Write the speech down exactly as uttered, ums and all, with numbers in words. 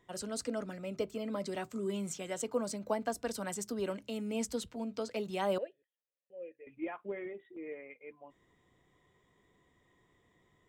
son los que normalmente tienen mayor afluencia. ¿Ya se conocen cuántas personas estuvieron en estos puntos el día de hoy? Desde el día jueves eh, hemos